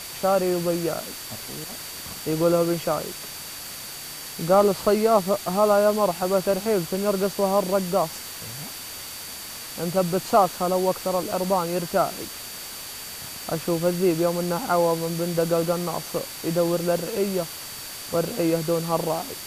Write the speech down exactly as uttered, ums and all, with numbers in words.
شاري وبياع يقول ابن شايق. قال الصياف هلا يا مرحبا ترحيب تنرقص وهالرقاص انت بتساسها لو اكثر العربان يرتاعق. اشوف الذيب يوم انه حوى من بندق القناص يدور للرعيه والرعيه دونها الراعي.